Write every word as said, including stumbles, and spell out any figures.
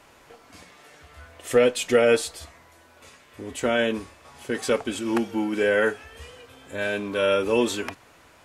Fret's dressed. We'll try and fix up his ubu there, and uh, those are